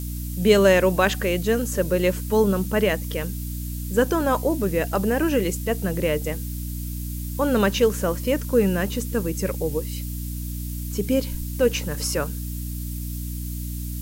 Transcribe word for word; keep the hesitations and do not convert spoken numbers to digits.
Белая рубашка и джинсы были в полном порядке. Зато на обуви обнаружились пятна грязи. Он намочил салфетку и начисто вытер обувь. Теперь точно все.